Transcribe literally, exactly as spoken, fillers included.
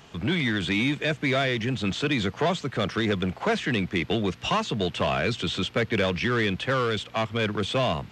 With New Year's Eve, F B I agents in cities across the country have been questioning people with possible ties to suspected Algerian terrorist Ahmed Ressam.